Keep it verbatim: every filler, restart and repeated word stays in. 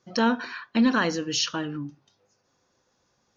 Eine Reisebeschreibung.